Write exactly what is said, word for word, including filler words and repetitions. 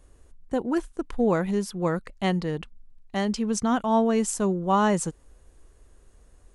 that with the poor his work ended, and he was not always so wise.